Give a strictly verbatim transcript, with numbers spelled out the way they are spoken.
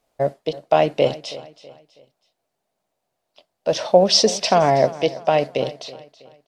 bit by bit. But horses tire bit by bit.